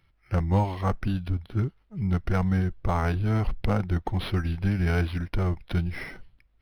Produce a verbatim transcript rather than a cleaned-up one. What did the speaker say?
La mort rapide de ne permet par ailleurs pas de consolider les résultats obtenus.